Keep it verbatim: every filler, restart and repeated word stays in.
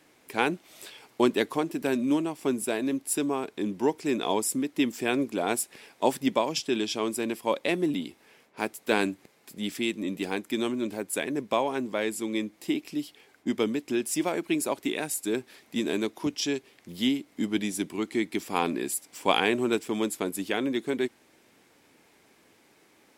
kann. Und er konnte dann nur noch von seinem Zimmer in Brooklyn aus mit dem Fernglas auf die Baustelle schauen. Seine Frau Emily hat dann die Fäden in die Hand genommen und hat seine Bauanweisungen täglich übermittelt. Sie war übrigens auch die erste, die in einer Kutsche je über diese Brücke gefahren ist. Vor hundertfünfundzwanzig Jahren. Und ihr könnt euch